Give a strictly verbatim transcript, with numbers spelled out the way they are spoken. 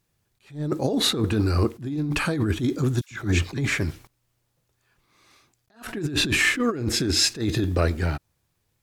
can also denote the entirety of the Jewish nation. After this assurance is stated by God,